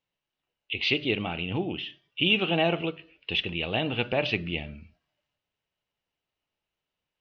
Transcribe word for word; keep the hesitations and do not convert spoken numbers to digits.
Ik sit hjir mar yn hûs, ivich en erflik tusken dy ellindige persikbeammen.